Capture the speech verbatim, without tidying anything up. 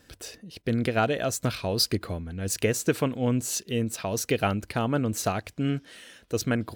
Ich bin gerade erst nach Haus gekommen, als Gäste von uns ins Haus gerannt kamen und sagten, dass mein